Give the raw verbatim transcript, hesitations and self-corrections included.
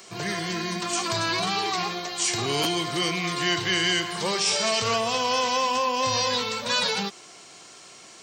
Hiç çılgın gibi koşarak